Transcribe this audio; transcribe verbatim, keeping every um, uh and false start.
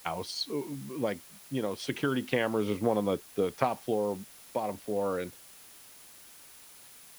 house, like, you know, security cameras. There's one on the, the top floor, bottom floor, and